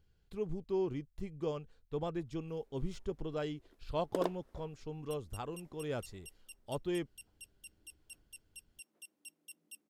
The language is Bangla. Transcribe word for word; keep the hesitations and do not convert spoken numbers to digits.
পিতৃভূত ঋত্বিকগণ তোমাদের জন্য অভীষ্টপ্রদায়ী সকর্মক্ষম সোমরস ধারণ করে আছে, অতএব